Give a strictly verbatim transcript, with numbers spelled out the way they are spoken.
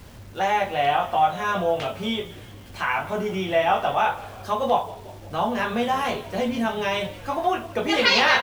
แรกแล้วตอนห้าโมงอ่ะพี่ถามเขาดีๆแล้วแต่ว่าเขาก็บอกน้องทำไม่ได้จะให้พี่ทำไงเขาก็พูดกับพี่อย่างเงี้ย